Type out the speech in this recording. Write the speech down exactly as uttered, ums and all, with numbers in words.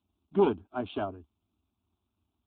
"Good," I shouted.